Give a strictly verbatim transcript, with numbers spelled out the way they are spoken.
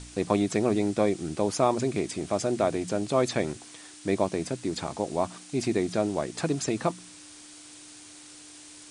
尼泊爾正喺度應對唔到三個星期前發生大地震災情。美國地質調查局話，呢次地震為七點四級。